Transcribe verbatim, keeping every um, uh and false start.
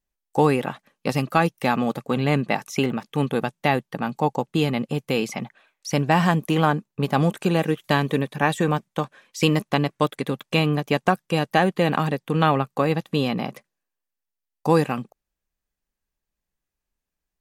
Koira ja sen kaikkea muuta kuin lempeät silmät tuntuivat täyttävän koko pienen eteisen, sen vähän tilan, mitä mutkille ryttääntynyt räsymatto, sinne tänne potkitut kengät ja takkeja täyteen ahdettu naulakko eivät vieneet. Koiran